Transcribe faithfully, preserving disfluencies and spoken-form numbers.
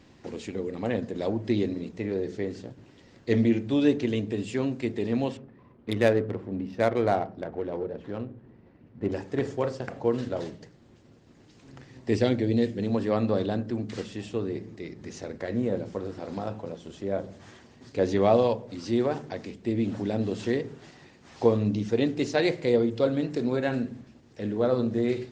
por decirlo de alguna manera, entre la U T E y el Ministerio de Defensa, en virtud de que la intención que tenemos es la de profundizar la, la colaboración de las tres fuerzas con la U T E. Ustedes saben que viene, venimos llevando adelante un proceso de, de, de cercanía de las Fuerzas Armadas con la sociedad, que ha llevado y lleva a que esté vinculándose con diferentes áreas que habitualmente no eran el lugar donde